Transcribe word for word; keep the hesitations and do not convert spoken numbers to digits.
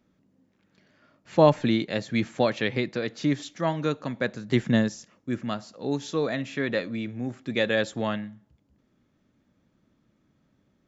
Fourthly, as we forge ahead to achieve stronger competitiveness, we must also ensure that we move together as one.